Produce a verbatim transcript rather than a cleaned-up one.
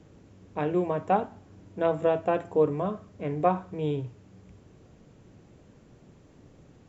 Alu Matar, Navratan Korma and Banh Mi